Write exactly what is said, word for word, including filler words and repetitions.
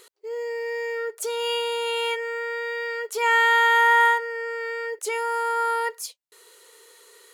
Cincan cuć